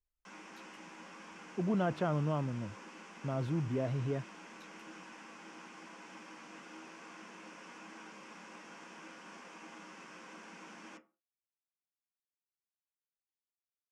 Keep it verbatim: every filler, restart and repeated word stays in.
Ugwu na-acha anụnụ anụnụ n'azụ ubi ahịhịa.